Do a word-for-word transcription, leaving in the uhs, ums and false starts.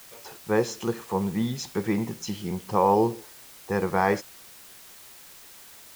Westlich von Wies befindet sich im Tal der Weißensee.